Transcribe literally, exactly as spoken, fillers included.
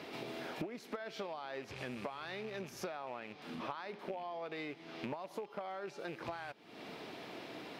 We specialize in buying and selling high quality muscle cars and classics.